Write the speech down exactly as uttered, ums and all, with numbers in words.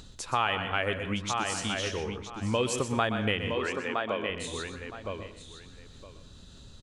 Time I had reached the seashore. Most of my men were in their boats.